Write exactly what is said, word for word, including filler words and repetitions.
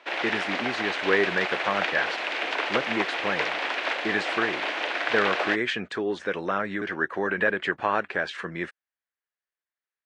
It is the easiest way to make a podcast. Let me explain. It is free. There are creation tools that allow you to record and edit your podcast from your